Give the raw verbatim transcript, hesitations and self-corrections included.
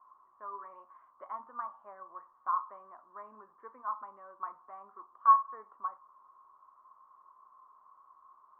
so rainy. The ends of my hair were sopping. Rain was dripping off my nose. My bangs were plastered to my